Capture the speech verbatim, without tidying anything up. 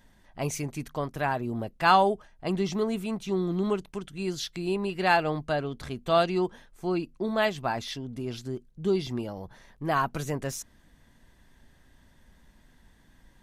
Em sentido contrário, Macau, em dois mil e vinte e um, o número de portugueses que emigraram para o território foi o mais baixo desde dois mil. Na apresentação